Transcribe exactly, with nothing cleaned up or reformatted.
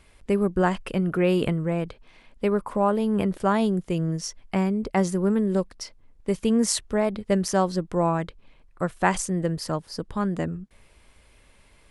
They were black and grey and red. They were crawling and flying things, and, as the women looked, the things spread themselves abroad, or fastened themselves upon them.